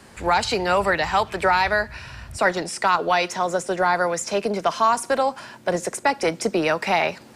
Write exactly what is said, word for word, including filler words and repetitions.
Rushing over to help the driver, Sergeant Scott White tells us the driver was taken to the hospital, but is expected to be okay.